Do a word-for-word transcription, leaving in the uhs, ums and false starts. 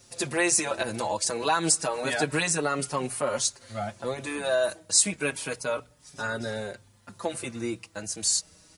We have to braise the, uh, not ox tongue, lamb's tongue. We have yeah. to braise the lamb's tongue first. Right. And we're going to do uh, a sweetbread fritter and uh, a confit leek and some